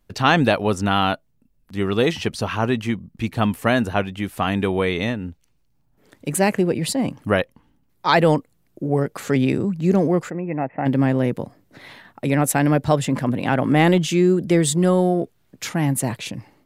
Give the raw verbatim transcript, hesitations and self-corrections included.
the time that was not your relationship. So how did you become friends? How did you find a way in? Exactly what you're saying. Right. I don't work for you. You don't work for me. You're not signed to my label. You're not signed to my publishing company. I don't manage you. There's no transaction.